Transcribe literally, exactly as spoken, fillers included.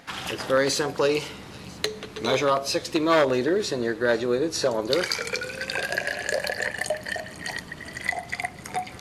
It's very simply measure out sixty milliliters in your graduated cylinder.